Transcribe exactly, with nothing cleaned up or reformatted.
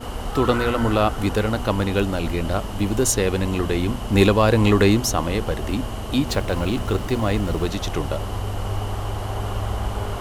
തുടനീളമുള്ള വിതരണ കമ്പനികൾ നൽകേണ്ട വിവിധ സേവനങ്ങളുടെയും നിലവാരങ്ങളുടെയും സമയപരിധി ഈ ചട്ടങ്ങളിൽ കൃത്യമായി നിർവചിച്ചിട്ടുണ്ട്.